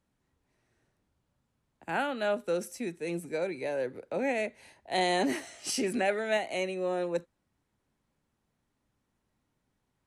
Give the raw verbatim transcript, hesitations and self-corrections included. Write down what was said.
I don't know if those two things go together, but okay. And she's never met anyone with